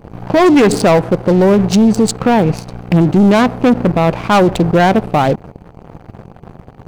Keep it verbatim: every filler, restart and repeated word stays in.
Clothe yourself with the Lord Jesus Christ, and do not think about how to gratify